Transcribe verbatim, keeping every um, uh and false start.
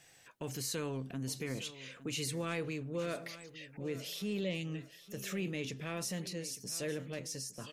of the soul and the spirit, which is why we work with healing the three major power centers, the solar plexus, the